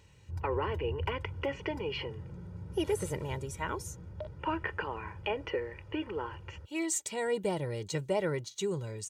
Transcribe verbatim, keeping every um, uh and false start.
Arriving at destination. Hey, this isn't Mandy's house. Park car. Enter Big Lots. Here's Terry Betteridge of Betteridge Jewelers